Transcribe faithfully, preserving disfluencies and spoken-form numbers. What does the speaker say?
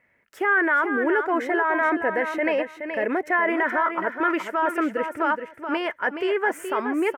मुख्यानां मूलकौशलानां प्रदर्शने कर्मचारिणः आत्मविश्वासं दृष्ट्वा मे अतीव सम्यक्